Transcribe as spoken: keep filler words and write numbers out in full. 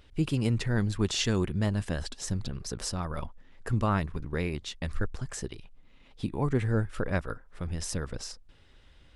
speaking in terms which showed manifest symptoms of sorrow, combined with rage and perplexity. He ordered her forever from his service.